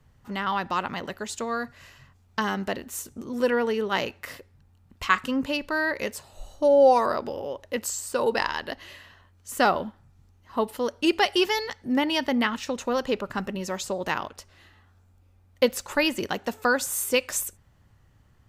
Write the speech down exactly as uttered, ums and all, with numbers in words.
now I bought at my liquor store. Um, but it's literally like packing paper. It's horrible. It's so bad. So hopefully, but even many of the natural toilet paper companies are sold out. It's crazy. Like the first six